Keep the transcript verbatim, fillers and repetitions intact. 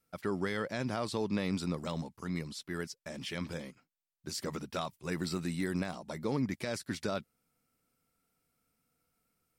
after rare and household names in the realm of premium spirits and champagne. Discover the top flavors of the year now by going to Caskers dot com.